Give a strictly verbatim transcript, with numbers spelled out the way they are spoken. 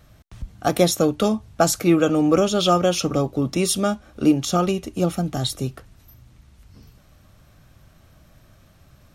Aquest autor va escriure nombroses obres sobre ocultisme, l'insòlit i el fantàstic.